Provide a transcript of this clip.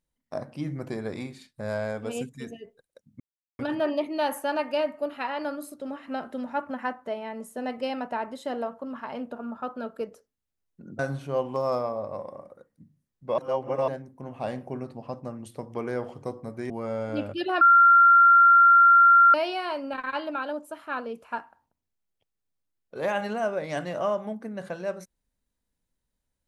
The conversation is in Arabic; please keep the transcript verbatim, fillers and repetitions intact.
اكيد ما تقلقيش، آه بس انت. ماشي. اتمنى ان احنا السنه الجايه نكون حققنا نص طموحنا طموحاتنا، حتى يعني السنه الجايه ما تعديش الا لو نكون محققين طموحاتنا وكده. ان شاء الله بقى لو بقى يعني نكونوا محققين كل طموحاتنا المستقبليه وخططنا دي و نكتبها بداية نعلم علامة صح على اللي يتحقق. يعني لا بقى يعني اه ممكن نخليها بس